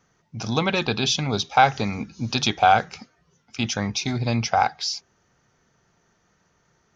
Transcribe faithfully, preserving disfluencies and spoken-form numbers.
The limited edition was packed in digipak, featuring two hidden tracks.